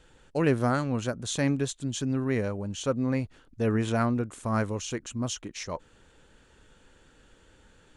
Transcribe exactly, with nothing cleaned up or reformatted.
Olivain was at the same distance in the rear when suddenly there resounded five or six musket shots.